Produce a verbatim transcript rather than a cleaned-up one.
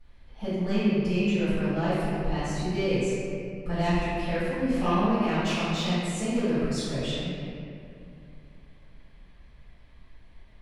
had lain in danger of her life for the past two days, but after carefully following out Changshen's singular prescription,